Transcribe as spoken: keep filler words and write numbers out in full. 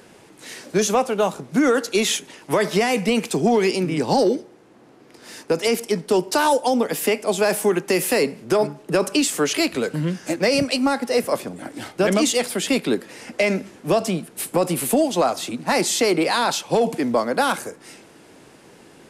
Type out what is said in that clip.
Dus wat er dan gebeurt is, wat jij denkt te horen in die hal... dat heeft een totaal ander effect als wij voor de tv. Dan, dat is verschrikkelijk. Mm-hmm. Nee, ik maak het even af, Jan. Ja, ja. Dat nee, maar... is echt verschrikkelijk. En wat hij, wat hij vervolgens laat zien... hij is C D A's hoop in bange dagen.